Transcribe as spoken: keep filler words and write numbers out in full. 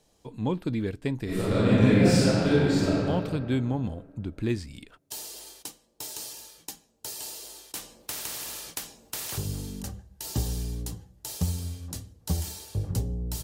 Molto divertente. Entre deux moments de plaisir.